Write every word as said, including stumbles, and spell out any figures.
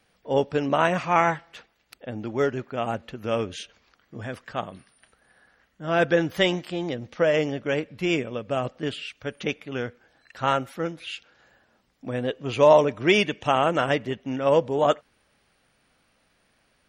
open my heart and the Word of God to those who have come. Now, I've been thinking and praying a great deal about this particular conference. When it was all agreed upon, I didn't know but what